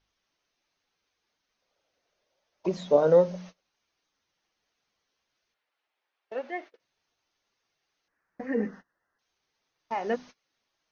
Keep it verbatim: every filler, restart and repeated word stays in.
Il suono. Te l'ho detto. Eh, lo